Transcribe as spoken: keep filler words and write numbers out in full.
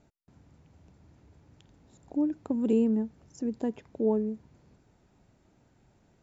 сколько время в цветочкове